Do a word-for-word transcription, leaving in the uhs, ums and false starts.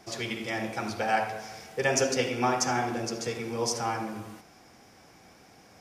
Tweak it again, it comes back. It ends up taking my time, it ends up taking Will's time. And